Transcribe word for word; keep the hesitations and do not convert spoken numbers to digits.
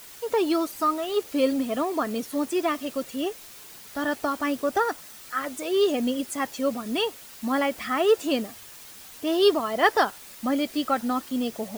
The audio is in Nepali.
नि त यो सँगै फिल्म हेरौँ भन्ने सोचिराखेको थिएँ, तर तपाईँको त आजै हेर्ने इच्छा थियो भन्ने मलाई थाहै थिएन। त्यही भएर त मैले टिकट नकिनेको हो।